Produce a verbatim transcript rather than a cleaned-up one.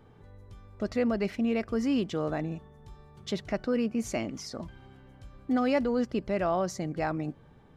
Potremmo definire così i giovani, cercatori di senso. Noi adulti però sembriamo